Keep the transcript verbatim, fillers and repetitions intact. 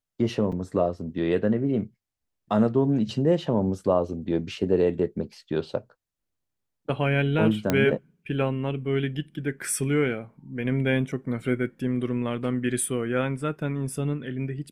yaşamamız lazım diyor. Ya da ne bileyim Anadolu'nun içinde yaşamamız lazım diyor bir şeyler elde etmek istiyorsak. İşte O hayaller yüzden ve de planlar böyle gitgide kısılıyor ya. Benim de en çok nefret ettiğim durumlardan birisi o. Yani zaten insanın elinde hiç